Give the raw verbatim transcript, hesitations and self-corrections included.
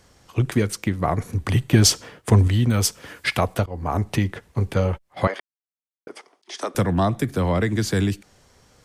rückwärtsgewandten Blickes von Wien als Stadt der Romantik und der heurigen Stadt der Romantik, der heurigen Geselligkeit.